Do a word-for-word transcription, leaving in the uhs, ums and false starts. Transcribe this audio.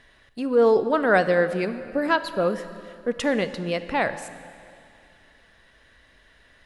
You will, one or other of you, perhaps both, return it to me at Paris.